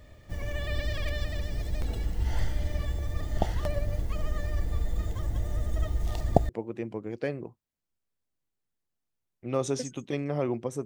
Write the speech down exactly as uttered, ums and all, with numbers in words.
Poco tiempo que tengo. No sé si tú tengas algún pasatiempo